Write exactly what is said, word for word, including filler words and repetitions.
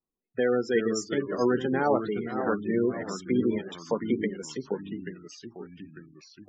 There is a there distinct is a originality in her new expedient for keeping the secret.